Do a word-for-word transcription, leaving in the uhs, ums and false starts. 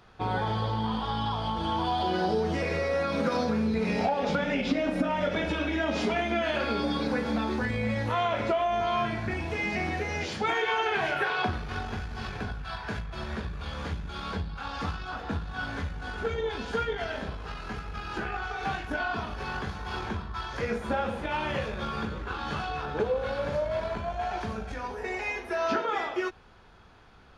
Auch wenn ich jetzt sage, bitte wieder schwingen. Achtung! Schwingen! Schwingen, schwingen! Ist das geil? Oh.